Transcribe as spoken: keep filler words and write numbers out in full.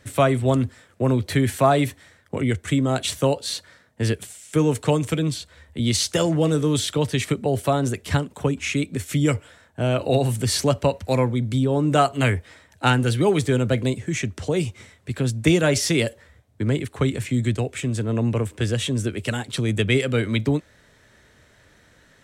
five one one oh two five. What are your pre-match thoughts? Is it full of confidence? Are you still one of those Scottish football fans that can't quite shake the fear uh, of the slip-up, or are we beyond that now? And as we always do on a big night, who should play? Because dare I say it, we might have quite a few good options in a number of positions that we can actually debate about, and we don't